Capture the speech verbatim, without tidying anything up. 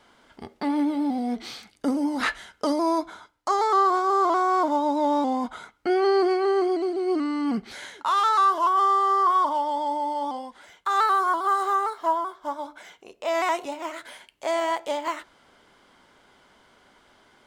Mm, ooh, ooh, oh, mm, oh, oh, yeah, yeah, yeah, yeah.